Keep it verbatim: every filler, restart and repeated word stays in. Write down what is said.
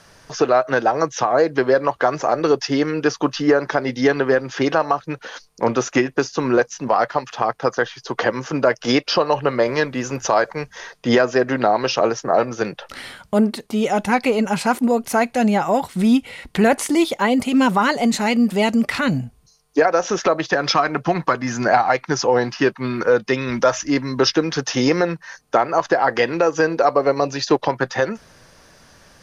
so eine lange Zeit. Wir werden noch ganz andere Themen diskutieren. Kandidierende werden Fehler machen. Und es gilt bis zum letzten Wahlkampftag tatsächlich zu kämpfen. Da geht schon noch eine Menge in diesen Zeiten, die ja sehr dynamisch alles in allem sind. Und die Attacke in Aschaffenburg zeigt dann ja auch, wie plötzlich ein Thema wahlentscheidend werden kann. Ja, das ist, glaube ich, der entscheidende Punkt bei diesen ereignisorientierten äh, Dingen, dass eben bestimmte Themen dann auf der Agenda sind, aber wenn man sich so kompetent